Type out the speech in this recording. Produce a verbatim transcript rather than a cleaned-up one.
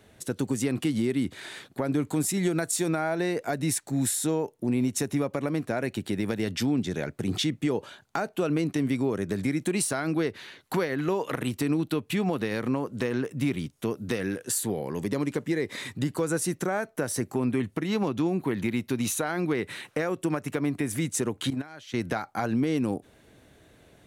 È stato così anche ieri, quando il Consiglio nazionale ha discusso un'iniziativa parlamentare che chiedeva di aggiungere al principio attualmente in vigore del diritto di sangue quello ritenuto più moderno del diritto del suolo. Vediamo di capire di cosa si tratta. Secondo il primo, dunque, il diritto di sangue è automaticamente svizzero chi nasce da almeno